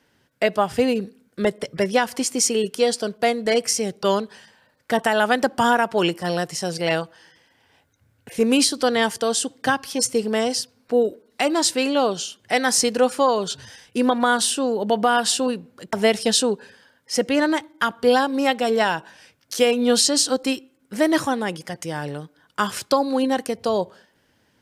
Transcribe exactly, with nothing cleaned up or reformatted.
επαφή με παιδιά αυτής της ηλικίας των πέντε έξι ετών, καταλαβαίνετε πάρα πολύ καλά τι σας λέω. Θυμήσου τον εαυτό σου κάποιες στιγμές που ένας φίλος, ένας σύντροφος, η μαμά σου, ο μπαμπάς σου, η αδέρφια σου, σε πήρανε απλά μία αγκαλιά και ένιωσες ότι δεν έχω ανάγκη κάτι άλλο. Αυτό μου είναι αρκετό.